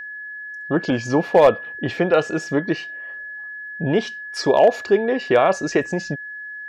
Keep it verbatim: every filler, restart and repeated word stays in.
Wirklich, sofort. Ich finde, das ist wirklich nicht zu aufdringlich. Ja, es ist jetzt nicht die